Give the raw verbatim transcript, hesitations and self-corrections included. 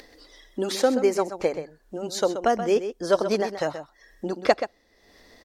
Nous sommes des antennes, nous ne sommes pas des ordinateurs. Nous captons